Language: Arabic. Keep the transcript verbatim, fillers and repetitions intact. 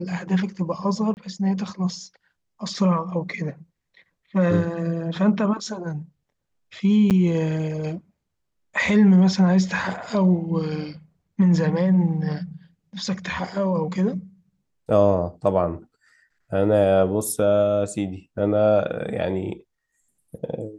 أهدافك تبقى أصغر بحيث إن هي تخلص أسرع أو كده. ف... مم. فأنت مثلا في آه، حلم مثلا عايز تحققه آه، من زمان، آه، نفسك تحققه أو كده؟ اه طبعا. انا بص يا سيدي، انا يعني